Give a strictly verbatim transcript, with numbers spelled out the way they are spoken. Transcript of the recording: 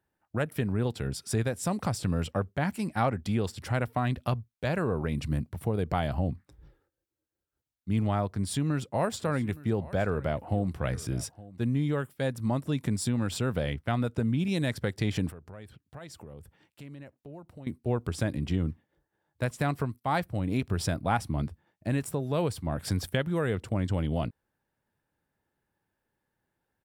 Redfin Realtors say that some customers are backing out of deals to try to find a better arrangement before they buy a home. Meanwhile, consumers are starting to feel better about home prices. The New York Fed's monthly consumer survey found that the median expectation for price growth came in at four point four percent in June. That's down from five point eight percent last month, and it's the lowest mark since February of twenty twenty-one.